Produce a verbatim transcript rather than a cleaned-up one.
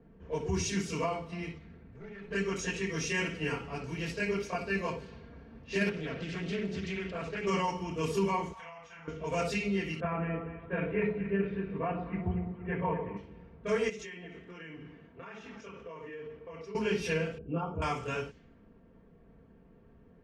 Opuścił Suwałki dwudziestego trzeciego sierpnia, a dwudziestego czwartego sierpnia tysiąc dziewięćset dziewiętnastego roku do Suwałk wkroczył owacyjnie witany czterdziesty pierwszy Suwalski Pułk Piechoty. To jest dzień, w którym nasi przodkowie poczuli się naprawdę